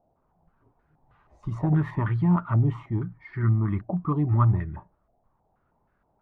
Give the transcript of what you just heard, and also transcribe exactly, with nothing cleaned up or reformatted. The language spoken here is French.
Si ça ne fait rien à Monsieur, je me les couperai moi-même.